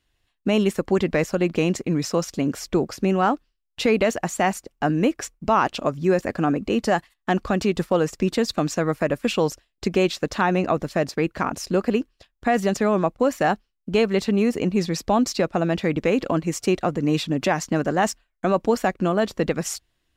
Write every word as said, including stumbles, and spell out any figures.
mainly supported by solid gains in resource-linked stocks. Meanwhile, traders assessed a mixed batch of U S economic data and continued to follow speeches from several Fed officials to gauge the timing of the Fed's rate cuts. Locally, President Cyril Ramaphosa gave little news in his response to a parliamentary debate on his State of the Nation address. Nevertheless, Ramaphosa acknowledged the devastation